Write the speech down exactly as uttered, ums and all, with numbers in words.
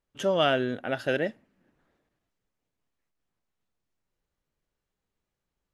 mucho al, al ajedrez?